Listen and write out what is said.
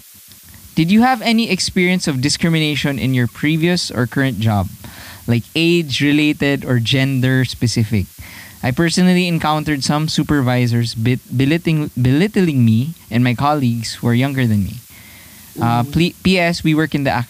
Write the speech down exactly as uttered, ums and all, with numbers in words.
Did you have any experience of discrimination in your previous or current job? Like age-related or gender-specific? I personally encountered some supervisors bit- belittling, belittling me and my colleagues who are younger than me. Uh, P S. We work in the ac-